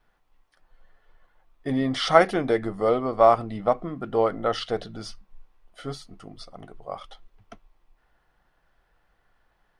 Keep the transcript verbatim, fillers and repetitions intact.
In den Scheiteln der Gewölbe waren die Wappen bedeutender Städte des Fürstentums angebracht.